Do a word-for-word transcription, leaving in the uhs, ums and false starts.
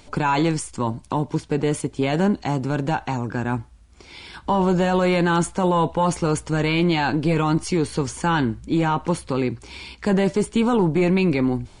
Kraljevstvo, opus pedeset jedan, Edvarda Elgara. Ovo delo je nastalo posle ostvarenja Geroncijusov san i apostoli, kada je festival u Birminghamu